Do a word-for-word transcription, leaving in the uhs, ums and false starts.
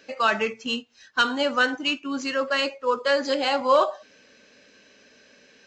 Recorded थी। हमने one three to zero का एक टोटल जो है वो